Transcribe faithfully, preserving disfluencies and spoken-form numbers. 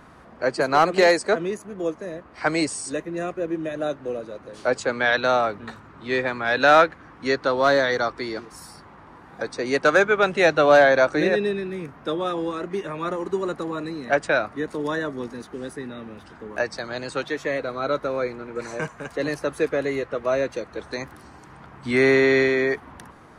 अच्छा, नाम क्या है इसका? हमीस भी बोलते हैं, हमीस, लेकिन यहाँ पे अभी मेलाक बोला जाता है। अच्छा, मेलाक, ये है मेलाक, ये तवाया इराकिया। अच्छा, ये तवे पे बनती है तवाया इराकिया? नहीं, नहीं नहीं नहीं, तवा वो अरबी, हमारा उर्दू वाला तवा नहीं है। अच्छा, ये तवाया बोलते हैं इसको, वैसे ही नाम है उसका तवा। अच्छा, मैंने सोचा शायद हमारा तवा इन्होंने बनाया। चलें सबसे पहले ये तवाया चेक करते हैं। ये